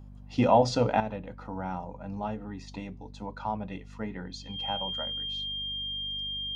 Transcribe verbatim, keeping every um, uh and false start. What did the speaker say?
He also added a corral and livery stable to accommodate freighters and cattle drivers.